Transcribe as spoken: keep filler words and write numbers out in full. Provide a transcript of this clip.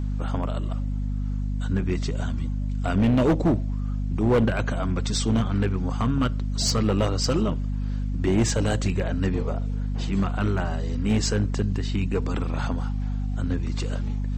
rahamar Allah. Annabi ya ce amin. Amin na uku, duk wanda aka ambaci sunan annabi Muhammad sallallahu alaihi wasallam bai yi salati ga annabi ba, shi ma Allah ya nisantar da shi gabar rahama. Annabi ya ce amin.